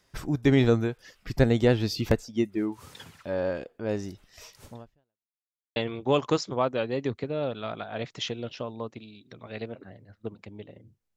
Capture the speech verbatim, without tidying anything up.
Août deux mille vingt-deux. Putain les gars, je suis fatigué de ouf. Euh, vas-y. On va faire... يعني من جوه القسم بعد اعدادي وكده لا لا عرفت شله ان شاء الله دي اللي غالبا يعني هتفضل مكمله يعني